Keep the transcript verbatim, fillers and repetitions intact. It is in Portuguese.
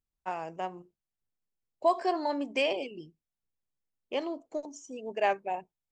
Ah, da... Qual que era o nome dele? Eu não consigo gravar.